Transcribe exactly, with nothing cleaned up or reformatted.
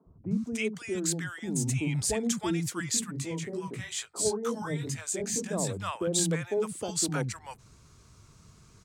Deeply experienced teams in twenty-three strategic locations. Corient has extensive knowledge spanning the full spectrum of